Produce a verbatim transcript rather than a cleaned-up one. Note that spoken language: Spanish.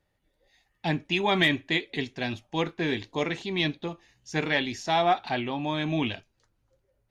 Antiguamente el transporte del corregimiento se realizaba a lomo de mula.